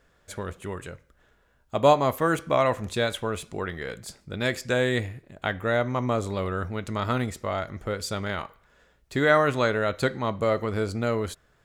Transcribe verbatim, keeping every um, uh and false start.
Chatsworth, Georgia. I bought my first bottle from Chatsworth Sporting Goods. The next day, I grabbed my muzzleloader, went to my hunting spot, and put some out. Two hours later, I took my buck with his nose